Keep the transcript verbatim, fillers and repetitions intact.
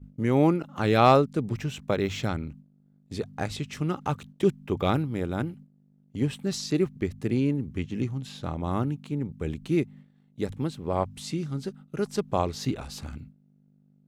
میون عیال تہٕ بہٕ چھس پریشان ز اسہ چھنہٕ اکھ تیُتھ دکان میلان یس نہٕ صرف بہترین بجلی ہند سامان کٕنہِ بلکہ یتھ منٛز واپسی ہنٛز رٕژ پالیسی آسن۔